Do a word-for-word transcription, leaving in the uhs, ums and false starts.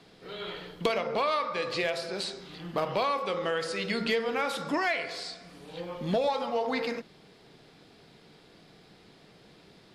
But above the justice, above the mercy, you've given us grace. More than what we can